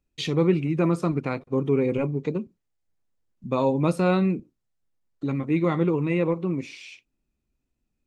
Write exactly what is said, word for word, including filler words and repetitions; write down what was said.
الشباب الجديده مثلا بتاعت برضو الراب وكده، بقوا مثلا لما بييجوا يعملوا اغنيه برضو مش